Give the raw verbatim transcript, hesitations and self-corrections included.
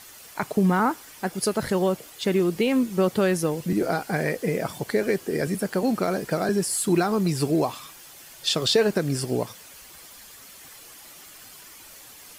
עקומה על קבוצות אחרות של יהודים באותו אזור. בדיוק, החוקרת עזיזה קרום קרא, קרא לזה סולם המזרוח, שרשרת המזרוח.